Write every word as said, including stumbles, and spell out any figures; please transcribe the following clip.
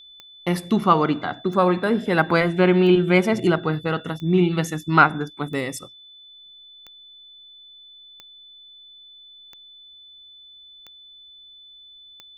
Es tu favorita. Tu favorita dije, la puedes ver mil veces y la puedes ver otras mil veces más después de eso.